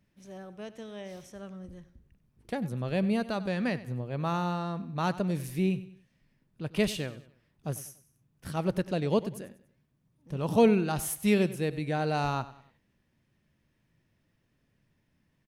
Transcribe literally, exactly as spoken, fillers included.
זה הרבה יותר עושה לנו את זה. כן, זה מראה מי אתה באמת, זה מראה מה, מה אתה מביא לקשר. אז אתה חייב לתת לה לראות את זה. אתה לא יכול להסתיר את זה בגלל ה...